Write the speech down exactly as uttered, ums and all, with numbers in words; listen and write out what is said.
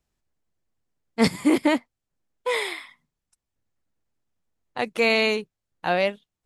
Ok, a ver.